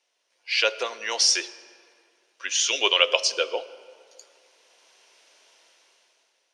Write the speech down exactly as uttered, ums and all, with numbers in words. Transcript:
Châtain nuancé. Plus sombre dans la partie d'avant.